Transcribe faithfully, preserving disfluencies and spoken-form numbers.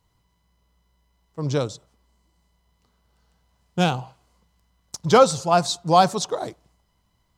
from Joseph. Now, Joseph's life, life was great.